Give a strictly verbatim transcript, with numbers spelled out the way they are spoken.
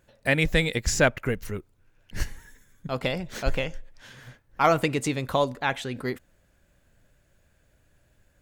Anything except grapefruit. Okay, okay. I don't think it's even called actually grapefruit.